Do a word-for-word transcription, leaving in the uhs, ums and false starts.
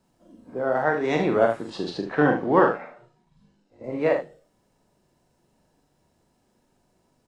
there are hardly any references to current work. And yet,